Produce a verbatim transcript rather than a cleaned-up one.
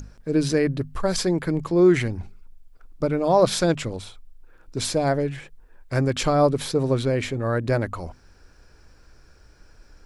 It is a depressing conclusion, but in all essentials, the savage and the child of civilization are identical.